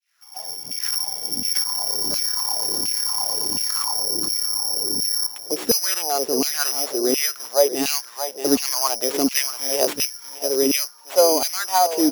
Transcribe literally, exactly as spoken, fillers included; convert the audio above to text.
I'm still waiting on to learn how to use the radio, because right now, right now, every time I want to do something, he has the radio. So I learned how to